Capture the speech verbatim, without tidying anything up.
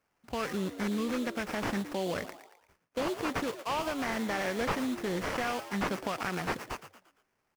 important in moving the profession forward. Thank you to all the men that are listening to the show and support our message.